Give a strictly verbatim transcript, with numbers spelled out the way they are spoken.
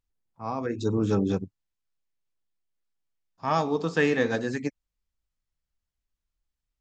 हाँ भाई, जरूर जरूर जरूर। हाँ, वो तो सही रहेगा, जैसे कि